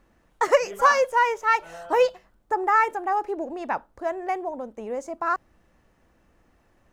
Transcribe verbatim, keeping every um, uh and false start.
ใช่ใช่ใช่เฮ้ยจำได้จำได้ว่าพี่บุ๊กมีแบบเพื่อนเล่นวงดนตรีด้วยใช่ปะ